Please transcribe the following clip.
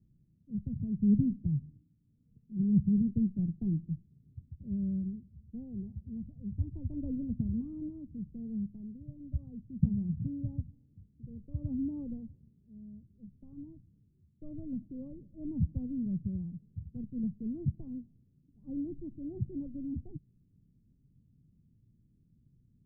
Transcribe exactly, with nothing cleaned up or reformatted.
Esta salsirita, una salsirita importante. Eh, bueno, nos están faltando algunos hermanos, ustedes están viendo, hay sillas vacías. De todos modos, eh, estamos todos los que hoy hemos podido llegar, porque los que no están, hay muchos que no es que no quieren estar.